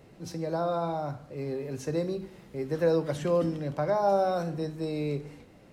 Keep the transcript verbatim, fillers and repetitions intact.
señalaba eh, el Ceremi, eh, desde la educación pagada, desde